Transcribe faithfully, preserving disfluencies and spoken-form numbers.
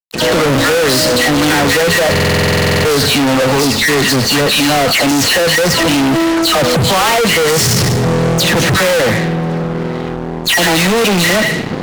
verse, and when I read that verse, you know, the Holy Spirit was looking up, and he said this to me, apply this to prayer. And I knew what he meant.